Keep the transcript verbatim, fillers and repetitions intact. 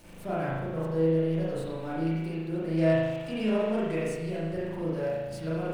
Farax ku noqday dhalinyarada Soomaaliyeed ee doonaya inay horumar gaarsiiyaan dalkooda isla markaana